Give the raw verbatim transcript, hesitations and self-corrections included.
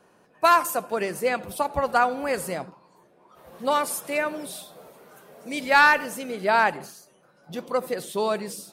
Passa, por exemplo, só para dar um exemplo, nós temos milhares e milhares de professores